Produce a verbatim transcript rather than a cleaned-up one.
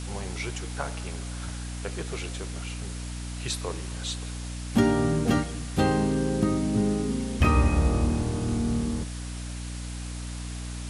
w moim życiu takim, jakie to życie w naszej historii jest.